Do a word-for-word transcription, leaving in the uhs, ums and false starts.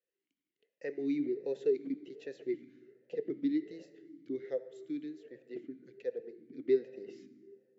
M O E will also equip teachers with capabilities to help students with different academic abilities.